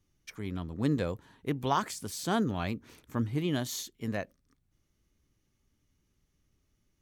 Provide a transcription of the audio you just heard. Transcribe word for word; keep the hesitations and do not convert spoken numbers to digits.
screen on the window, it blocks the sunlight from hitting us in that